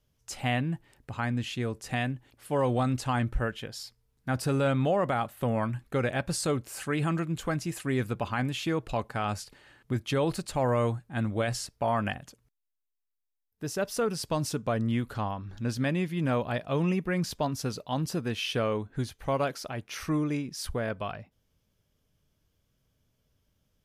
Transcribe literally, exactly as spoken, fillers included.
ten, Behind the Shield ten, for a one-time purchase. Now, to learn more about Thorn, go to episode three hundred twenty-three of the Behind the Shield podcast with Joel Totoro and Wes Barnett. This episode is sponsored by Newcom, and as many of you know, I only bring sponsors onto this show whose products I truly swear by.